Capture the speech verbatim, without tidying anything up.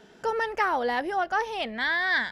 ก็มันเก่าแล้วพี่โอ๊ตก็เห็นน่ะ